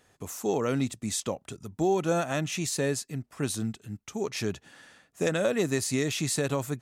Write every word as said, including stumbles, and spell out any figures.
before only to be stopped at the border and, she says, imprisoned and tortured. Then earlier this year she set off again